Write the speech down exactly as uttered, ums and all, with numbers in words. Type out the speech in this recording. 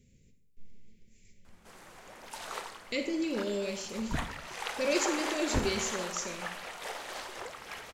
Это не овощи. Короче, мне тоже весело все.